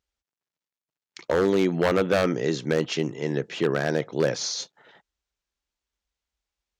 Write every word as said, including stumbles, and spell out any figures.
Only one of them is mentioned in the Puranic lists.